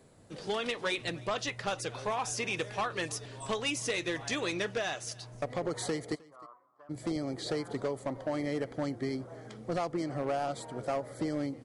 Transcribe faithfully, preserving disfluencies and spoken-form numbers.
Employment rate and budget cuts across city departments, police say they're doing their best. Our public safety, feeling safe to go from point A to point B without being harassed, without feeling